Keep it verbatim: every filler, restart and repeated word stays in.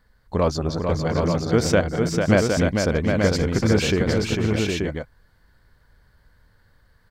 akkor azzal az emberrel az össze, össze, mert szeretjük, mert a közösséget.